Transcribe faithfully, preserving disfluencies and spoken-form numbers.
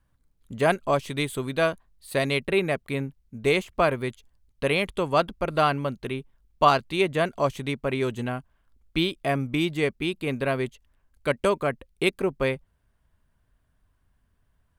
ਜਨ ਔਸ਼ਧੀ ਸੁਵਿਧਾ sanitary napkin ਦੇਸ਼ ਭਰ ਵਿੱਚ ਤਰੇਹਠ ਤੋਂ ਵੱਧ ਪ੍ਰਧਾਨ ਮੰਤਰੀ ਭਾਰਤੀਯ ਜਨਔਸ਼ਧੀ ਪਰਿਯੋਜਨਾ ਪੀ ਐੱਮ ਬੀ ਜੇ ਪੀ ਕੇਂਦਰਾਂ ਵਿੱਚ ਘੱਟੋ ਘੱਟ ਇੱਕ ਰੁਪਏ